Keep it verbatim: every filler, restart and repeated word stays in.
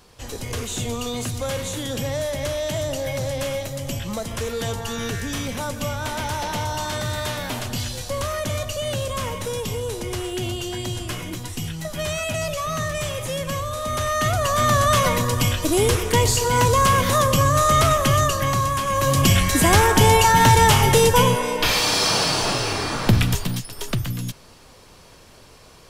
रेशमी स्पर्श है मतलब ही हवा, कशाला हवा जागणारा दिवा.